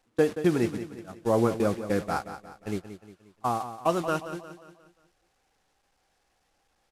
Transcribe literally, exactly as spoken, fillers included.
too many things where I won't be able to go back. Anyway, uh, other matters.